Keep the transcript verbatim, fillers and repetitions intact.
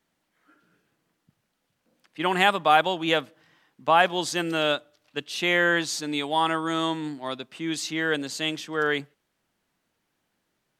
If you don't have a Bible, we have Bibles in the, the chairs in the Awana room or the pews here in the sanctuary.